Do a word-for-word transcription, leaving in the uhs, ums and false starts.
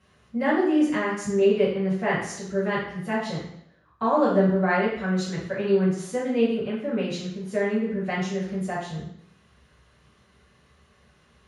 None of these acts made it an offense to prevent conception. All of them provided punishment for anyone disseminating information concerning the prevention of conception.